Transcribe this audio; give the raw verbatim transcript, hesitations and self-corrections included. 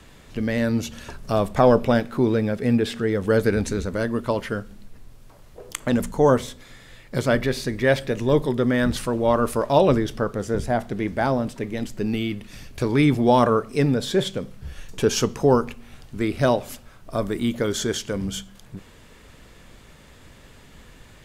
demands of power plant cooling, of industry, of residences, of agriculture. And of course, as I just suggested, local demands for water for all of these purposes have to be balanced against the need to leave water in the system to support the health of the ecosystems